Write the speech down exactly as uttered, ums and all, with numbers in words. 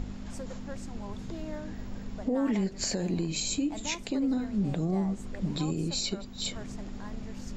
Улица Лисичкина, дом десять.